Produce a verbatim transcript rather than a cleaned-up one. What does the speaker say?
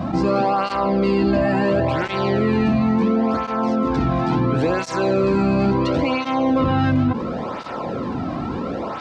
There's a